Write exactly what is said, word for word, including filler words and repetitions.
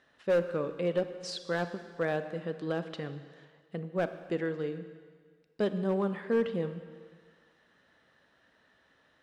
Ferko ate up the scrap of bread they had left him and wept bitterly, but no one heard him.